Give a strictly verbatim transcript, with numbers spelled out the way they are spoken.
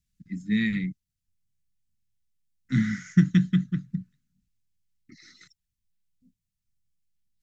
ازاي؟